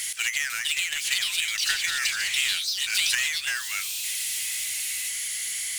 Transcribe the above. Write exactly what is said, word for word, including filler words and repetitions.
But again, I can feel the pressure over here. Stay farewell.